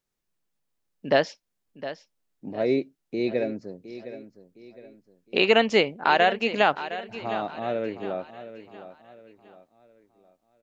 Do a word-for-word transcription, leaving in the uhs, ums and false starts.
दस। दस भाई एक रन से एक रन से एक रन से एक रन से आरआर के खिलाफ। हाँ आर आर के खिलाफ।